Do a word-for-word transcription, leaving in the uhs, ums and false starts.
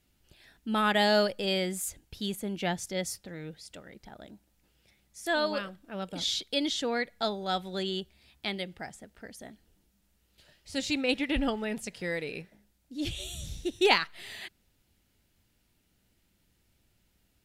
Motto is peace and justice through storytelling. So, oh, wow. I love that. Sh- in short, a lovely and impressive person. So she majored in Homeland Security. Yeah.